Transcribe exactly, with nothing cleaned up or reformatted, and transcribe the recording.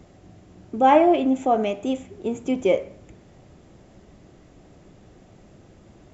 Bioinformatics Institute